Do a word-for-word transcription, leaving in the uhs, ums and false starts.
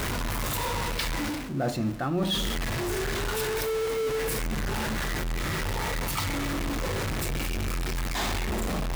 La sentamos.